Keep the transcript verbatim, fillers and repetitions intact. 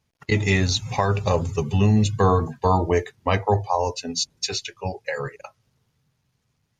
It is part of the Bloomsburg-Berwick Micropolitan Statistical Area.